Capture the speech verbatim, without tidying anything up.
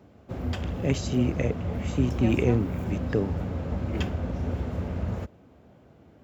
S C C T M Vito